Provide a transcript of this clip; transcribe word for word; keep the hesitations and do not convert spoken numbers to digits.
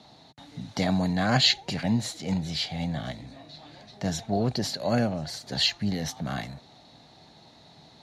Der Monarch grinst in sich hinein: Das Brot ist eures, das Spiel ist mein.